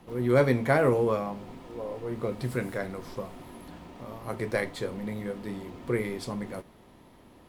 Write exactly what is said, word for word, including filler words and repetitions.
You have in Cairo, um, uh, what you call different kind of uh, uh, architecture, meaning you have the pre-Islamic